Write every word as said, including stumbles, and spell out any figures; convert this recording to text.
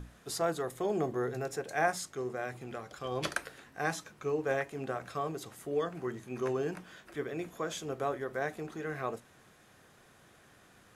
besides our phone number, and that's at ask go vacuum dot com. ask go vacuum dot com is a form where you can go in if you have any question about your vacuum cleaner, how to